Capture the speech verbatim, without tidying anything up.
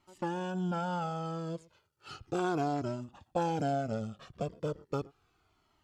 fan love. Ba-da-da, ba-da-da, ba-ba-ba.